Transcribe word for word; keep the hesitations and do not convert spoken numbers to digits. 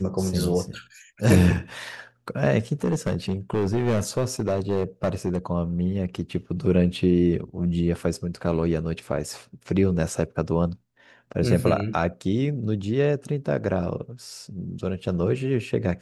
como sim, diz o outro. É, que interessante. Inclusive, a sua cidade é parecida com a minha, que, tipo, durante o dia faz muito calor e à noite faz frio nessa época do ano. Por exemplo, a- Uhum. aqui no dia é trinta graus, durante a noite chega